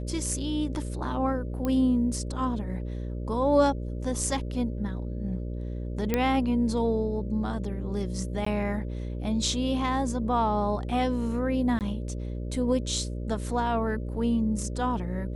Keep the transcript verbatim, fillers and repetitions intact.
to see the Flower Queen's daughter go up the second mountain. The dragon's old mother lives there, and she has a ball every night to which the Flower Queen's daughter